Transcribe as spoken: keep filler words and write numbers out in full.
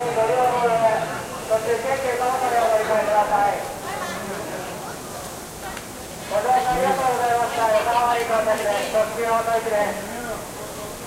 ご乗車ありがとうございました。横浜行こうです。特急をお乗りくれ。